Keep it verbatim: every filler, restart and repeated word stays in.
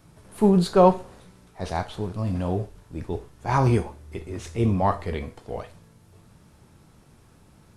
foods go, has absolutely no legal value. It is a marketing ploy.